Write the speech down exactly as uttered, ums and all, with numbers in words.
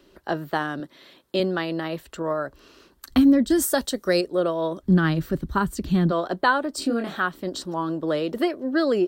of them in my knife drawer. And they're just such a great little knife with a plastic handle, about a two and a half inch long blade that really